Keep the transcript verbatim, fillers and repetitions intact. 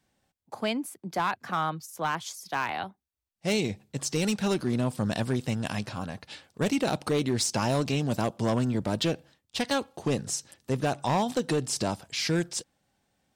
Quince.com slash style. Hey, it's Danny Pellegrino from Everything Iconic. Ready to upgrade your style game without blowing your budget? Check out Quince. They've got all the good stuff, shirts